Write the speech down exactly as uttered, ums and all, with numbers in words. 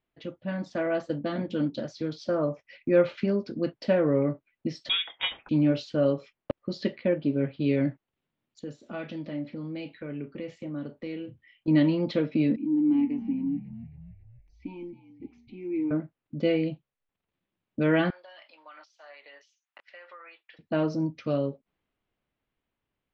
your parents are as abandoned as yourself. You're filled with terror. You start in yourself. Who's the caregiver here? Says Argentine filmmaker Lucrecia Martel in an interview in the magazine. Scene, exterior, day, veranda in Buenos Aires, February two thousand twelve.